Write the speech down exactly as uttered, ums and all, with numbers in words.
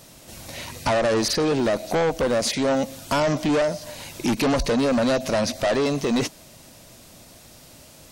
Agradecerles la cooperación amplia y que hemos tenido de manera transparente en este